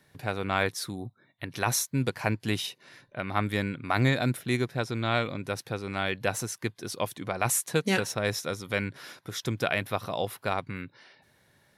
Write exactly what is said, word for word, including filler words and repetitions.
Personal zu entlasten. Bekanntlich ähm, haben wir einen Mangel an Pflegepersonal und das Personal, das es gibt, ist oft überlastet. Ja. Das heißt also, wenn bestimmte einfache Aufgaben